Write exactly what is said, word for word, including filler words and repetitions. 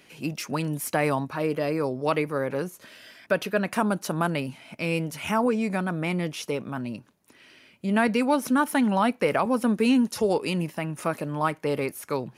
each Wednesday on payday or whatever it is, but you're going to come into money. And how are you going to manage that money? You know, there was nothing like that. I wasn't being taught anything fucking like that at school.